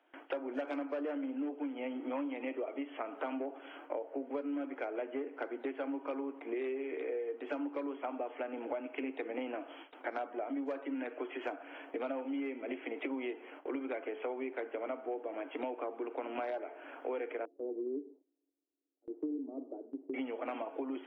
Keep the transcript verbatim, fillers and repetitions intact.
sabu lakana baliya mi no ku nyonyene do abi santambo ko gouvernement bi ka laje kabi décembre kalo tile décembre kalo samba flani mwani kili temenina kanabla ami wati mna ko sisa de mana o mi mali finitigu ye olu bi ka ke sawi ka jamana bo ba manchima ka bul kono mayala o rekera sawi ko ma ba bi ni kana ma ko